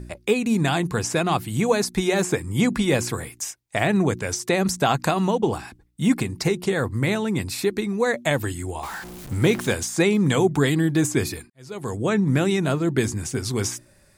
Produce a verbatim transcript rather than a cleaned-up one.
eighty-nine percent off U S P S and U P S rates. And with the Stamps dot com mobile app, you can take care of mailing and shipping wherever you are. Make the same no-brainer decision as over one million other businesses with